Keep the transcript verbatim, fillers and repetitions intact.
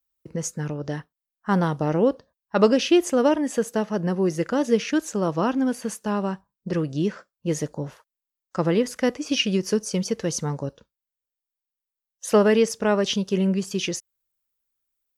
народа, а наоборот, обогащает словарный состав одного языка за счет словарного состава других языков. Ковалевская, тысяча девятьсот семьдесят восьмой год. Словари, справочники лингвистические